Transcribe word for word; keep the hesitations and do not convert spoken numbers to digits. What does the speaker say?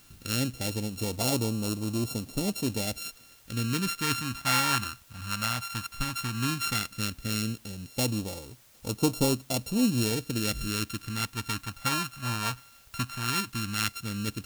and President Joe Biden made reducing cancer deaths an administration priority when he announced his Cancer Moonshot campaign in February. It could take up to a year for the F D A to come up with a proposed rule to create the maximum nicotine